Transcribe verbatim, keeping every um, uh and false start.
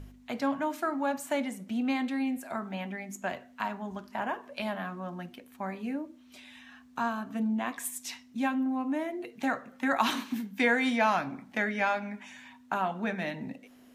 I don't know if her website is B Mandarins or Mandarins, but I will look that up and I will link it for you. Uh, the next young woman, they're, they're all very young. They're young uh, women.